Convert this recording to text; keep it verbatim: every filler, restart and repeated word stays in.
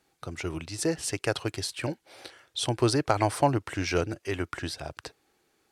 Comme je vous le disais, ces quatre questions sont posées par l'enfant le plus jeune et le plus apte.